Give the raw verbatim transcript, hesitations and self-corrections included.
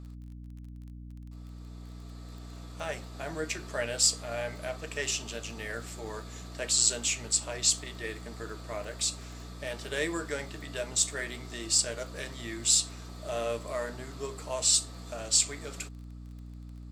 Hi, I'm Richard Prentice. I'm Applications Engineer for Texas Instruments High-Speed Data Converter products, and today we're going to be demonstrating the setup and use of our new low-cost uh, suite of tools